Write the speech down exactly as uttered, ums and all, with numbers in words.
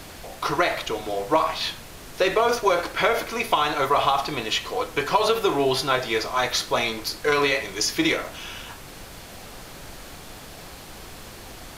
or correct or more right. They both work perfectly fine over a half diminished chord because of the rules and ideas I explained earlier in this video.